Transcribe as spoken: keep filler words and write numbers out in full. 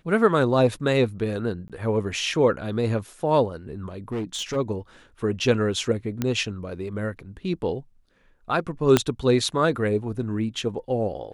Whatever my life may have been, and however short I may have fallen in my great struggle for a generous recognition by the American people, I propose to place my grave within reach of all,